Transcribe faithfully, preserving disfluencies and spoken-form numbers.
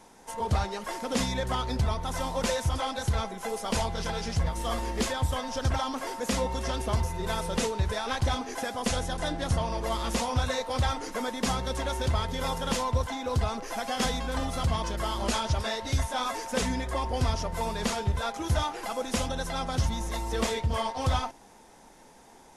Quand de mille par une plantation aux descendants d'esclaves, il faut savoir que je ne juge personne et personne je ne blâme. Mais si beaucoup de jeunes femmes s'obstinent à se tourner vers la cam, c'est parce que certaines personnes ont droit à ce qu'on les condamne. Ne me dis pas que tu ne sais pas qui rentre la drogue au kilogramme. La Caraïbe ne nous appartient pas, on n'a jamais dit ça. C'est uniquement pour ma shop qu'on est venu de la Clousa. Abolition de l'esclavage physique, théoriquement on l'a.